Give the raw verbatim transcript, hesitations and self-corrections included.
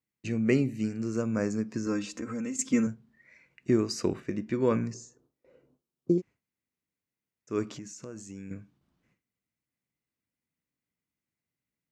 Sejam bem-vindos a mais um episódio de Terror na Esquina. Eu sou o Felipe Gomes e estou aqui sozinho.